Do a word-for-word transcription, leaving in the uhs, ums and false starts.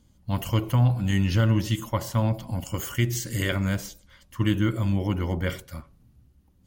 Entre-temps naît une jalousie croissante entre Fritz et Ernest, tous les deux amoureux de Roberta.